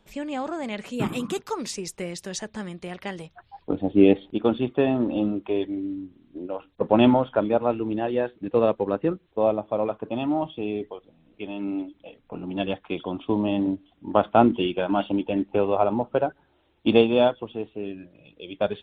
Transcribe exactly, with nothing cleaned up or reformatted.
y ahorro de energía. ¿En qué consiste esto exactamente, alcalde? Pues así es. Y consiste en, en que nos proponemos cambiar las luminarias de toda la población. Todas las farolas que tenemos eh, pues tienen eh, pues luminarias que consumen bastante y que además emiten C O dos a la atmósfera. Y la idea pues es eh, evitar ese